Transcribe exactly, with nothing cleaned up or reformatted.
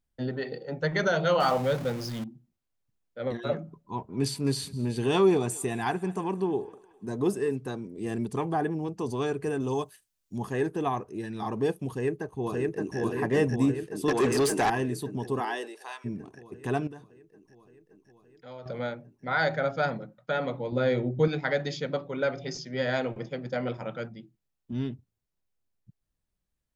اللي بي... انت كده غاوي عربيات بنزين. يعني تمام. مش مش مش غاوي، بس يعني عارف انت برضو ده جزء انت يعني متربي عليه من وانت صغير كده، اللي هو مخيلة العر... يعني العربية في مخيلتك هو ال... ال... الحاجات دي، صوت اكزوست عالي، صوت موتور عالي، فاهم الكلام ده؟ اه تمام معاك، انا فاهمك فاهمك والله، وكل الحاجات دي الشباب كلها بتحس بيها يعني، وبتحب تعمل الحركات دي. امم